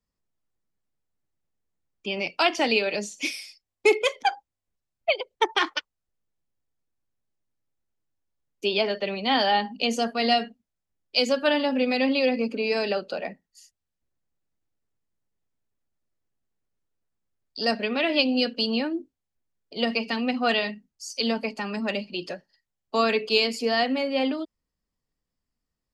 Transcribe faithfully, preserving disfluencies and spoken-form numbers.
Tiene ocho libros. Sí, ya está terminada. Esa fue la, esos fueron los primeros libros que escribió la autora. Los primeros, y en mi opinión, los que están mejor, los que están mejor escritos. Porque Ciudad de Media Luz